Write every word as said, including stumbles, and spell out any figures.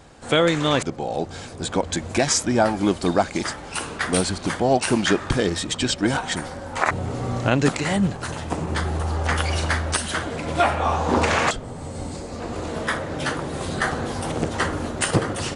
Very nice. The ball has got to guess the angle of the racket, whereas if the ball comes at pace, it's just reaction. And again.